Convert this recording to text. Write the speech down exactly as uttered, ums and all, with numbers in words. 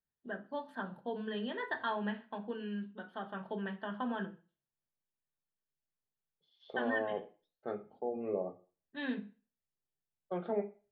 แบบพวกสังคมอะไรเงี้ยน่าจะเอาไหมของคุณแบบสอบสังคมไหมตอนเข้ามหนึ่งสอจำได้ไหมบสังคมเหรออืมตอนเข้า